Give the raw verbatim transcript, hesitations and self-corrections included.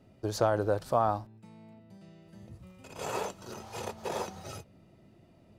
Other side of that file.